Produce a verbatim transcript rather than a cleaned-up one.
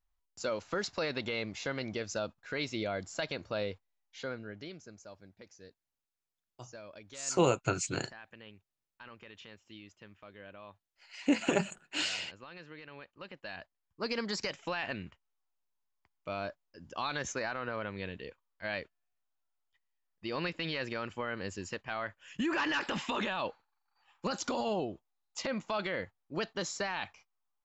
So first play of the game, Sherman gives up crazy yards. Second play, Sherman redeems himself and picks it. So again, it's happening. I don't get a chance to use Tim Fugger at all. uh, as long as we're gonna win. Look at that. Look at him just get flattened. But honestly, I don't know what I'm gonna do. All right. The only thing he has going for him is his hit power. You got knocked the fuck out. Let's go, Tim Fugger with the sack.